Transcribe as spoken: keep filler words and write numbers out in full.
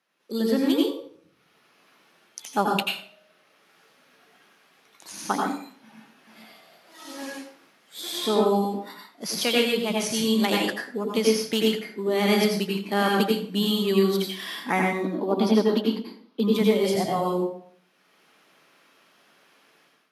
Listen me? Okay, fine. So yesterday we had seen like what is pig, where is pig, uh, pig being used, and what is the pig injury is about.